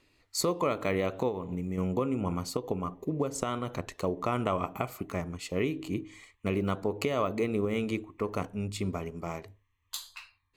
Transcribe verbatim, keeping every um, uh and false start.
Soko la Kariakoo ni miongoni mwa masoko makubwa sana katika ukanda wa Afrika ya Mashariki na linapokea wageni wengi kutoka nchi mbalimbali.